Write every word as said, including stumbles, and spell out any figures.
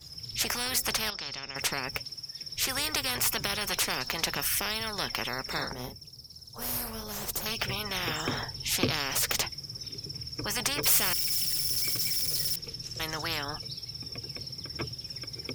She closed the tailgate on her truck. She leaned against the bed of the truck and took a final look at her apartment. "Where will life take me now?" she asked. With a deep sigh behind the wheel,